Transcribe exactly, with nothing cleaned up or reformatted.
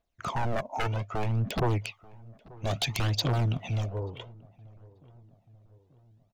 come on a green twig, not a great owner in the world.